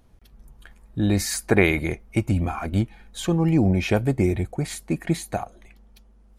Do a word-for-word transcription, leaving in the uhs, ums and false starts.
Le streghe ed i maghi sono gli unici a vedere questi cristalli.